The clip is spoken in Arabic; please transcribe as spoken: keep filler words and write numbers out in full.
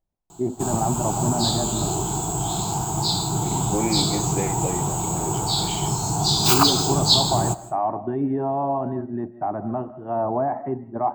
كده كده من عند ربنا نجاتنا. جون جه ازاي طيب عشان انا ما شفتش؟ هي الكرة اترفعت عرضية، نزلت على دماغ واحد راح